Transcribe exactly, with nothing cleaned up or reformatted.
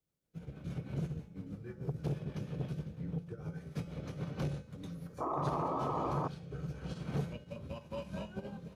You live it, you die, you fight.